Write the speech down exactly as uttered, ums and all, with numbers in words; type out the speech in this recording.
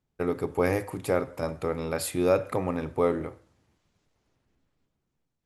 de lo que puedes escuchar tanto en la ciudad como en el pueblo.